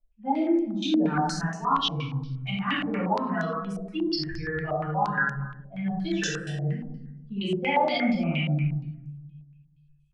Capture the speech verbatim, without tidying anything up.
Then Judah sat watching, and after a while his feet appeared above the water, and the fisher said, He is dead and damned.